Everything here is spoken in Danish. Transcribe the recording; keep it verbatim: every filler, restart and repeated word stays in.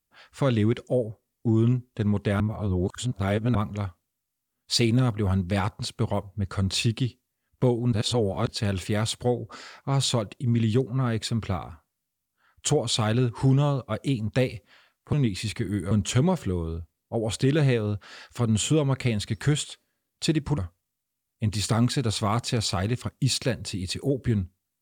for at leve et år uden den moderne og voksen mangler. Senere blev han verdensberømt med Kon-Tiki, bogen der så over til halvfjerds sprog og har solgt i millioner af eksemplarer. Thor sejlede et hundrede og en dag på indonesiske øer på en tømmerflåde over Stillehavet fra den sydamerikanske kyst til de putter. En distance, der svarer til at sejle fra Island til Etiopien.